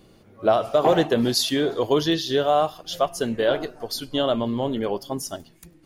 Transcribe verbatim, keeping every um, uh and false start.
La parole est à Monsieur Roger Gérard Schwartzenberg, pour soutenir l'amendement numéro trente-cinq.